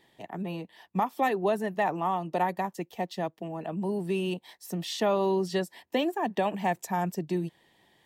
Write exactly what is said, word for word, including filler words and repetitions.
I mean, my flight wasn't that long, but I got to catch up on a movie, some shows, just things I don't have time to do.